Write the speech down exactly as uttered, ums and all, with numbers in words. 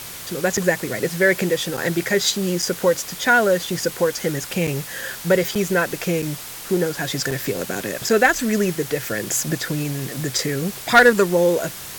That's exactly right. It's very conditional. And because she supports T'Challa, she supports him as king. But if he's not the king, who knows how she's going to feel about it. So that's really the difference between the two. Part of the role of